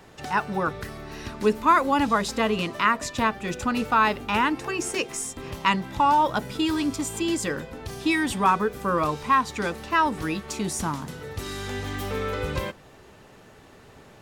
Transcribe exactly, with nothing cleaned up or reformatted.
at work, with part one of our study in Acts chapters twenty-five and twenty-six, and Paul appealing to Caesar. Here's Robert Furrow, pastor of Calvary, Tucson.